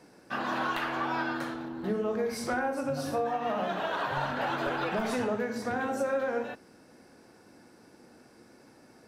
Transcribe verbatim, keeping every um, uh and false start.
You look expensive as fuck. Don't you look expensive?